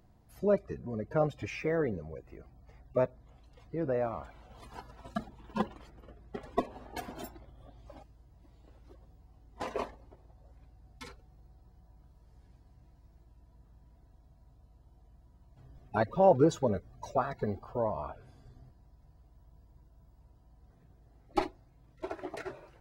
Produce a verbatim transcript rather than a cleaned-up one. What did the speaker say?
conflicted when it comes to sharing them with you, but here they are. I call this one a clack and craw.